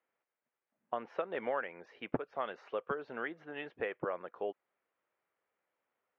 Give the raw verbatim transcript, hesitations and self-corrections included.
On Sunday mornings, he puts on his slippers and reads the newspaper on the cold